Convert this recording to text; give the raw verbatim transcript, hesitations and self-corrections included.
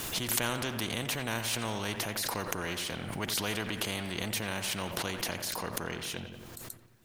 He founded the International Latex Corporation, which later became the International Playtex Corporation.